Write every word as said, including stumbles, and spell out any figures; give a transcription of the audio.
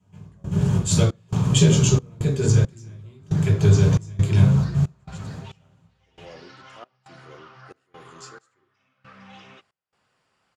És elsősorban a kétezer-tizenhét kétezer-tizenkilenc